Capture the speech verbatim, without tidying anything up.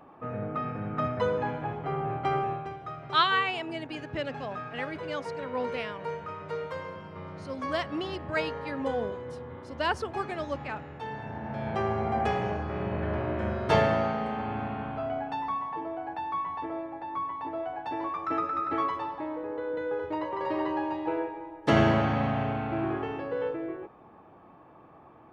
I am going to be the pinnacle, and everything else is going to roll down. So let me break your mold. So that's what we're going to look at.